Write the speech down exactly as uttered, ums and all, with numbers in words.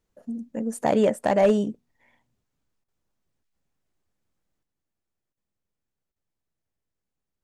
Me gustaría estar ahí.